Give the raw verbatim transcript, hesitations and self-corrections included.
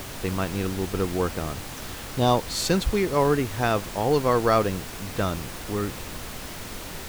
they might need a little bit of work on. Now, since we already have all of our routing done, we're